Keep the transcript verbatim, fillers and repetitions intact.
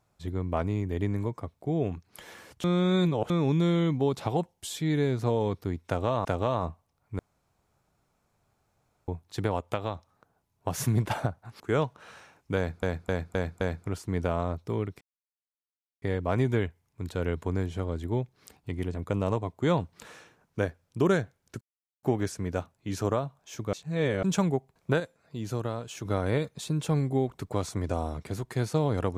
지금 많이 내리는 것 같고, 저는 오늘 뭐 작업실에서 또 있다가, 있다가 네. 집에 왔다가 왔습니다. 고요. 네, 네, 네, 네, 네, 그렇습니다. 또 이렇게 많이들 문자를 보내주셔가지고 얘기를 잠깐 나눠봤고요. 네, 노래 듣고 오겠습니다. 이소라 슈가의 신청곡. 네, 이소라 슈가의 신청곡 듣고 왔습니다. 계속해서 여러분